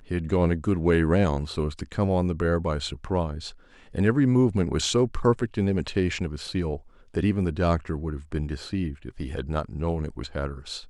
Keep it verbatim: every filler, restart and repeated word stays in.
He had gone a good way round so as to come on the bear by surprise, and every movement was so perfect an imitation of a seal that even the doctor would have been deceived if he had not known it was Hatteras.